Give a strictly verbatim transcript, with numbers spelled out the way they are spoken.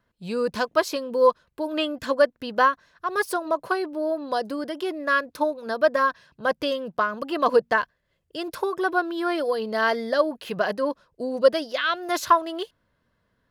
U ꯊꯛꯄꯁꯤꯡꯕꯨ ꯄꯨꯛꯅꯤꯡ ꯊꯧꯒꯠꯄꯤꯕ ꯑꯃꯁꯨꯡ ꯃꯈꯣꯏꯕꯨ ꯃꯗꯨꯗꯒꯤ ꯅꯥꯟꯊꯣꯛꯅꯕꯗ ꯃꯇꯦꯡ ꯄꯥꯡꯕꯒꯤ ꯃꯍꯨꯠꯇ ꯏꯟꯊꯣꯛꯂꯕ ꯃꯤꯑꯣꯏ ꯑꯣꯏꯅ ꯂꯧꯈꯤꯕ ꯑꯗꯨ ꯎꯕꯗ ꯌꯥꯝꯅ ꯁꯥꯎꯅꯤꯡꯢ ꯫